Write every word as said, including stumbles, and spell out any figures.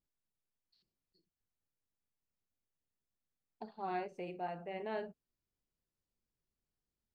हाँ सही बात है ना।